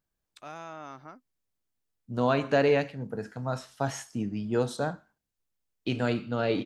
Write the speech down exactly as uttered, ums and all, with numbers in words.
Ajá. No hay tarea que me parezca más fastidiosa y no hay, no hay